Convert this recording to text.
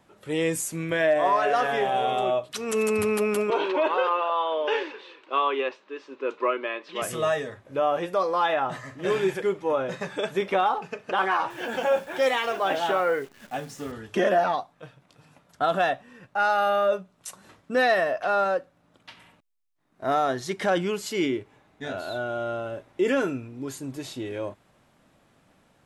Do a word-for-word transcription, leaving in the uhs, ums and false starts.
Prince Mel. Oh, I love you. Mm. Oh. Oh yes, this is the bromance. He's right a liar. Here. No, he's not a liar. You're this good boy. Zika, Naga, get out of my get show. Out. I'm sorry. Get out. Okay. Uh, 네, uh, 아, Zika Yul 씨. Yes. 어, 이름 무슨 뜻이에요?